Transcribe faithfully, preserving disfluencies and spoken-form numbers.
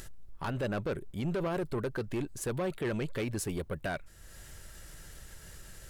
அந்த நபர் இந்த வார தொடக்கத்தில் செவ்வாய்க்கிழமை கைது செய்யப்பட்டார்.